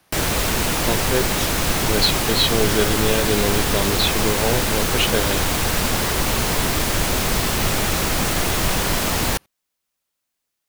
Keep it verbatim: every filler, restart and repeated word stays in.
En fait, la suppression des alinéas demandée par Monsieur Laurent n'empêcherait rien.